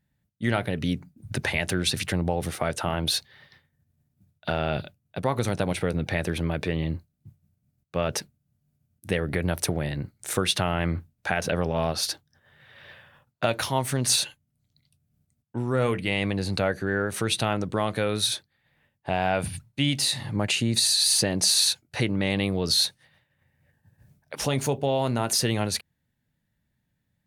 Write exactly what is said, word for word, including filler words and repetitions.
you're not going to beat the Panthers if you turn the ball over five times. Uh, the Broncos aren't that much better than the Panthers, in my opinion, but they were good enough to win. First time Pats ever lost a conference road game in his entire career. First time the Broncos have beat my Chiefs since Peyton Manning was playing football and not sitting on his